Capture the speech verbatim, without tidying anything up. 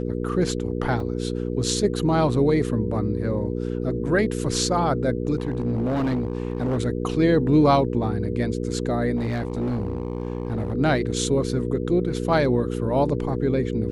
The Crystal Palace was six miles away from Bun Hill, a great facade that glittered in the morning and was a clear blue outline against the sky in the afternoon, and of a night a source of gratuitous fireworks for all the population of